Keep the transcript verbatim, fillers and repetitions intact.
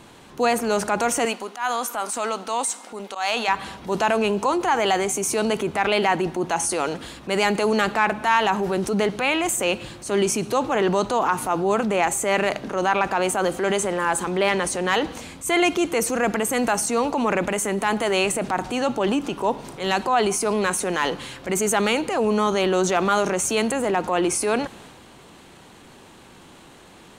pues los catorce diputados, tan solo dos junto a ella, votaron en contra de la decisión de quitarle la diputación. Mediante una carta, la Juventud del P L C solicitó por el voto a favor de hacer rodar la cabeza de Flores en la Asamblea Nacional, se le quite su representación como representante de ese partido político en la coalición nacional. Precisamente uno de los llamados recientes de la coalición